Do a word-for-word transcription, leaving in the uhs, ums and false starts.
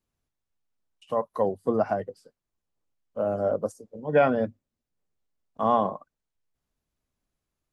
شاقة وكل حاجة. ف- بس في الموجة يعني. اه